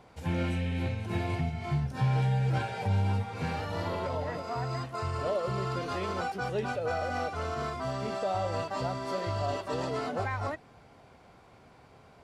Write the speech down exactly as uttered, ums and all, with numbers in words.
Cristo,